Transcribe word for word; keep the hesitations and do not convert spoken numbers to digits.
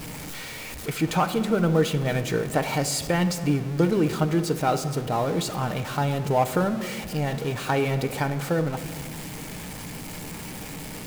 If you're talking to an emerging manager that has spent the literally hundreds of thousands of dollars on a high-end law firm and a high-end accounting firm and a